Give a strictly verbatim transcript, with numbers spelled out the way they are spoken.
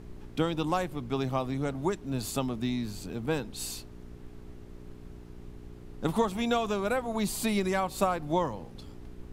during the life of Billie Holiday, who had witnessed some of these events. Of course, we know that whatever we see in the outside world,